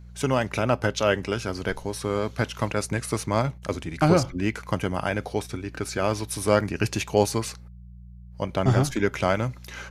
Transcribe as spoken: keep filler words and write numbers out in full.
Ist ja nur ein kleiner Patch eigentlich. Also der große Patch kommt erst nächstes Mal. Also die, die größte ja. League. Kommt ja mal eine große League des Jahres sozusagen, die richtig groß ist. Und dann Aha. ganz viele kleine.